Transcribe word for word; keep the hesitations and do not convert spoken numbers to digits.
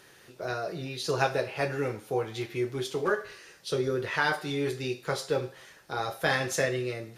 Uh, you still have that headroom for the G P U boost to work, so you would have to use the custom uh, fan setting and